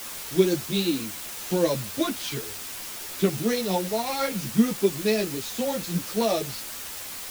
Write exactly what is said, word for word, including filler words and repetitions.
would it be for a butcher to bring a large group of men with swords and clubs